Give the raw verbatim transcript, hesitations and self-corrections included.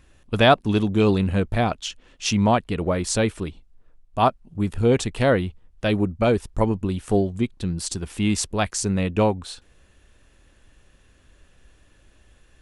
Without the little girl in her pouch, she might get away safely, but with her to carry, they would both probably fall victims to the fierce blacks and their dogs.